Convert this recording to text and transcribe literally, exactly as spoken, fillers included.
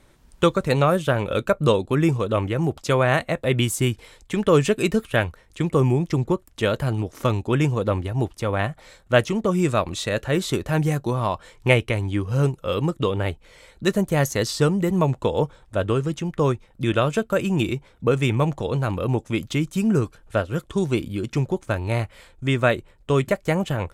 Tôi có thể nói rằng ở cấp độ của Liên hội đồng Giám mục châu Á F A B C, chúng tôi rất ý thức rằng chúng tôi muốn Trung Quốc trở thành một phần của Liên hội đồng Giám mục châu Á, và chúng tôi hy vọng sẽ thấy sự tham gia của họ ngày càng nhiều hơn ở mức độ này. Đức Thánh Cha sẽ sớm đến Mông Cổ, và đối với chúng tôi, điều đó rất có ý nghĩa, bởi vì Mông Cổ nằm ở một vị trí chiến lược và rất thú vị giữa Trung Quốc và Nga. Vì vậy, tôi chắc chắn rằng